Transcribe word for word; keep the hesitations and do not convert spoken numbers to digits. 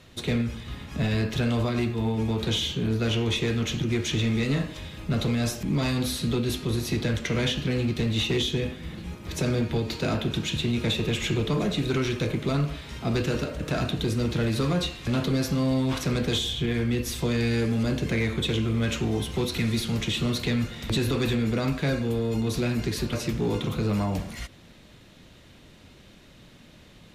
Trenowali, bo, bo też zdarzyło się jedno czy drugie przeziębienie. Natomiast mając do dyspozycji ten wczorajszy trening i ten dzisiejszy, chcemy pod te atuty przeciwnika się też przygotować i wdrożyć taki plan, aby te, te atuty zneutralizować. Natomiast no, chcemy też mieć swoje momenty, tak jak chociażby w meczu z Płockiem, Wisłą czy Śląskiem, gdzie zdobędziemy bramkę, bo, bo z Lechem tych sytuacji było trochę za mało.